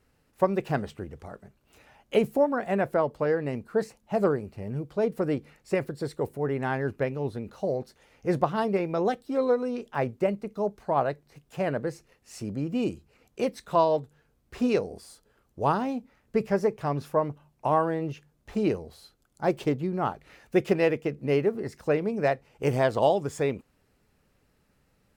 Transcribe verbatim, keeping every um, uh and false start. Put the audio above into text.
From the chemistry department. A former N F L player named Chris Hetherington, who played for the San Francisco forty-niners, Bengals, and Colts, is behind a molecularly identical product to cannabis, C B D. It's called Peels. Why? Because it comes from orange peels. I kid you not. The Connecticut native is claiming that it has all the same